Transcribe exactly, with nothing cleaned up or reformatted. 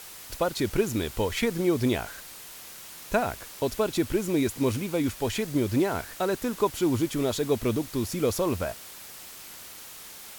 Otwarcie Pryzmy po siedmiu dniach. Tak, otwarcie Pryzmy jest możliwe już po siedmiu dniach, ale tylko przy użyciu naszego produktu Silosolve.